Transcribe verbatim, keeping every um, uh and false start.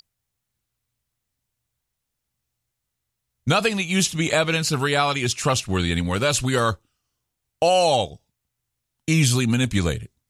Nothing that used to be evidence of reality is trustworthy anymore. Thus, we are all easily manipulated.